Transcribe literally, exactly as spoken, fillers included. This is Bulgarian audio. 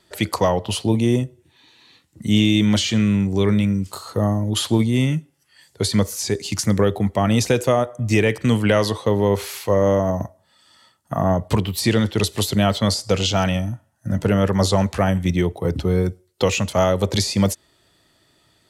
какви клауд услуги и машин learning а, услуги. Тоест имат хикс на брой компании. След това директно влязоха в а, а, продуцирането и разпространяването на съдържание. Например, Amazon Prime Video, което е точно това. Вътре си имат